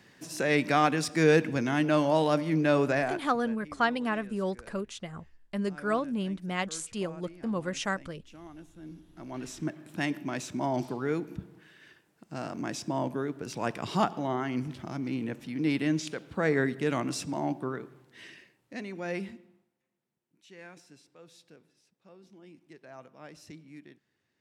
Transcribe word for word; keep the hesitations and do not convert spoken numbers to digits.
say God is good when I know all of you know that. Mike and Helen were climbing out of the old coach now, and the girl named Madge Steele looked them over sharply. Jonathan, I want to thank my small group. Uh, my small group is like a hotline. I mean, if you need instant prayer, you get on a small group. Anyway, Jess is supposed to supposedly get out of I C U today.